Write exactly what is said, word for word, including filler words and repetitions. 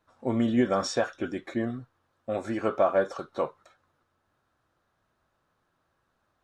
Au milieu d'un cercle d'écume, on vit reparaître Top.